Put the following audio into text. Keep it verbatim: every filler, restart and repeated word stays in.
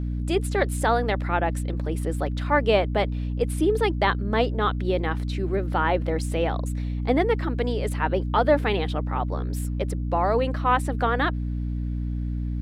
did start selling their products in places like Target, but it seems like that might not be enough to revive their sales. And then the company is having other financial problems. Its borrowing costs have gone up.